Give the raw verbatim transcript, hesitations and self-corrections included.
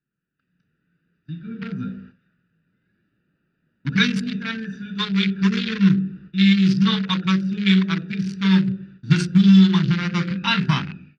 Dziękuję bardzo. Ukraiński taniec ludowy Krym i znów oklacuję artystów zespołu mażoratok Alfa.